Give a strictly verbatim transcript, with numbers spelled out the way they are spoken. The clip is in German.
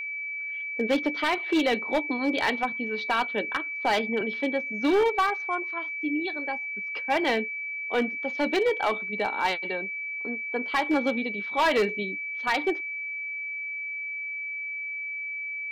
Dann sehe ich total viele Gruppen, die einfach diese Statuen abzeichnen und ich finde das sowas von faszinierend, dass sie das können und das verbindet auch wieder einen und dann teilt man so wieder die Freude. Sie zeichnet